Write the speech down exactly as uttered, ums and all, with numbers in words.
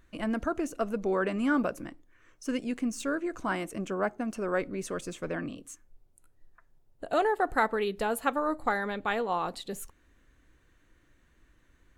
and the purpose of the board and the ombudsman, so that you can serve your clients and direct them to the right resources for their needs. The owner of a property does have a requirement by law to disclose